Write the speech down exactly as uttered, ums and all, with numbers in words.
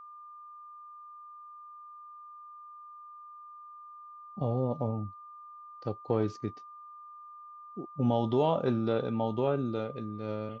اه اه. طب كويس جدا. وموضوع ال- موضوع ال-